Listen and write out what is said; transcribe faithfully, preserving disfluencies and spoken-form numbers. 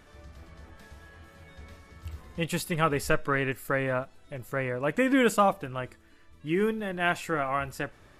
Interesting how they separated Freya and Freyr. Like, they do this often. Like, Yoon and Astra are on sep